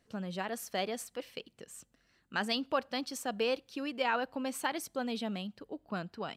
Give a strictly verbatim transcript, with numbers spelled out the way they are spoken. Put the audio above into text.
planejar as férias perfeitas. Mas é importante saber que o ideal é começar esse planejamento o quanto antes.